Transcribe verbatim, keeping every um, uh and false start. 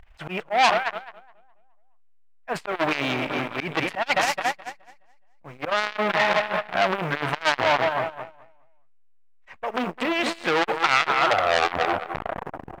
We ought, and so we read the text, we yawn, and we move on. But we do so